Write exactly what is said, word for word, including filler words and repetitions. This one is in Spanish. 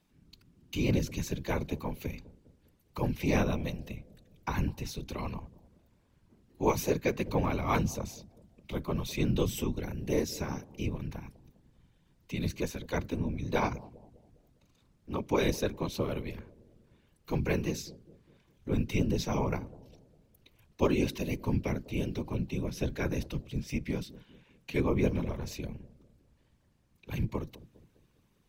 Tienes que acercarte con fe, confiadamente, ante su trono. O acércate con alabanzas, reconociendo su grandeza y bondad. Tienes que acercarte en humildad. No puede ser con soberbia. ¿Comprendes? ¿Lo entiendes ahora? Por ello estaré compartiendo contigo acerca de estos principios que gobiernan la oración. La importancia.